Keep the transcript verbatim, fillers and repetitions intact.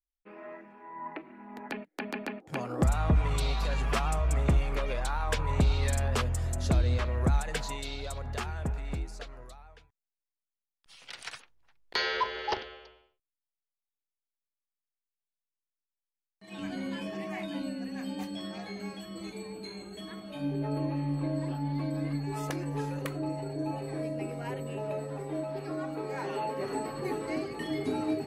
Wanna ride with me, catch a vibe with me, go get high with me, yeah. Shorty, I'm a riding G, I'm a dying piece, I'm a ride with